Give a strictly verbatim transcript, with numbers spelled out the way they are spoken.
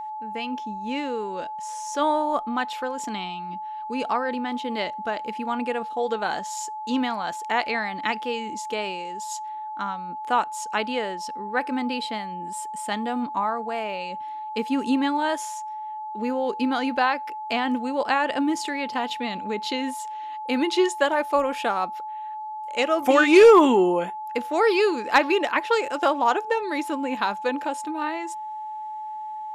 Thank you so much for listening. We already mentioned it, but if you want to get a hold of us, email us at Erin at GazeGaze. Um, thoughts, ideas, recommendations, send them our way. If you email us, we will email you back and we will add a mystery attachment, which is images that I Photoshop. It'll for be... For you! For you! I mean, actually, a lot of them recently have been customized.